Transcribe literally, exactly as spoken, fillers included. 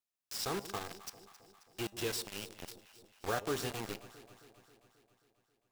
Sometimes it just means representing the